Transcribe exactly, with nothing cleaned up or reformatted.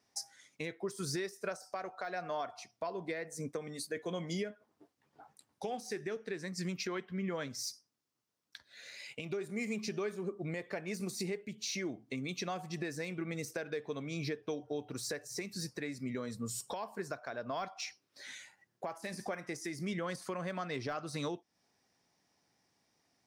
em recursos extras para o Calha Norte. Paulo Guedes, então ministro da Economia, concedeu trezentos e vinte e oito milhões. Em dois mil e vinte e dois, o, o mecanismo se repetiu. Em vinte e nove de dezembro, o Ministério da Economia injetou outros setecentos e três milhões nos cofres da Calha Norte. quatrocentos e quarenta e seis milhões foram remanejados em outros